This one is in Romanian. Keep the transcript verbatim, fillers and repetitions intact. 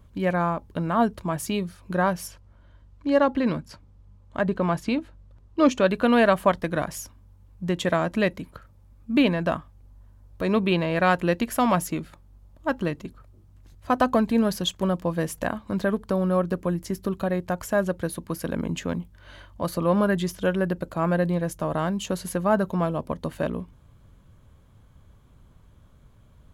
Era înalt, masiv, gras. Era plinuț. Adică masiv? Nu știu, adică nu era foarte gras. Deci era atletic. Bine, da. Păi nu bine, era atletic sau masiv? Atletic. Fata continuă să-și pună povestea, întreruptă uneori de polițistul care îi taxează presupusele minciuni. O să luăm înregistrările de pe camere din restaurant și o să se vadă cum ai luat portofelul.